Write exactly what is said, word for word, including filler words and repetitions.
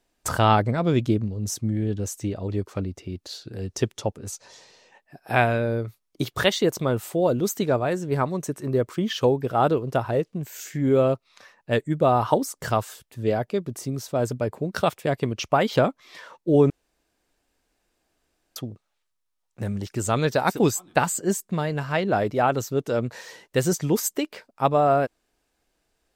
tragen, aber wir geben uns Mühe, dass die Audioqualität äh, tipptopp ist. Äh, ich presche jetzt mal vor, lustigerweise, wir haben uns jetzt in der Pre-Show gerade unterhalten für äh, über Hauskraftwerke beziehungsweise Balkonkraftwerke mit Speicher und zu. Nämlich gesammelte Akkus. Das ist mein Highlight. Ja, das wird, ähm, das ist lustig, aber